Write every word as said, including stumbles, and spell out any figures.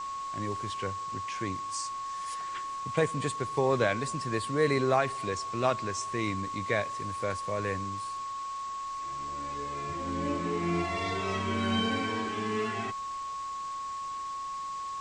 and the orchestra retreats. We'll play from just before then. Listen to this really lifeless, bloodless theme that you get in the first violins.